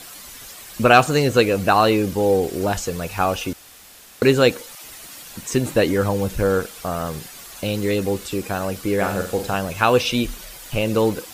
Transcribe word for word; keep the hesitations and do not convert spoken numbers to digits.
But I also think it's like a valuable lesson, like how she, what is like, since that you're home with her, um, and you're able to kind of like be around her full time, like how has she handled